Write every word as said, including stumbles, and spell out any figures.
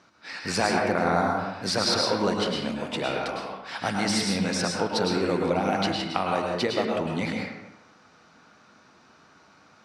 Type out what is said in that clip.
Zajtra zase odletíme odtiaľto a nesmieme sa po celý rok vrátiť, ale teba tu nech